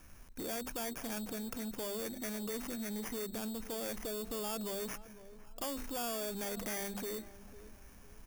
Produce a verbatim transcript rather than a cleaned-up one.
The Outback champion came forward and embracing him as he had done before, said with a loud voice, "O flower of knight errantry!"